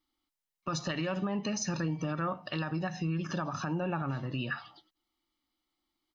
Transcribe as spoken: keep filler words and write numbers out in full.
Posteriormente se reintegró en la vida civil trabajando en la ganadería.